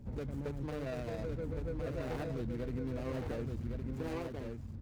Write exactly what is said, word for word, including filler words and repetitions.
That's, that's my, uh, that's my admin. You gotta give me an hour, guys. You gotta give me an hour, guys.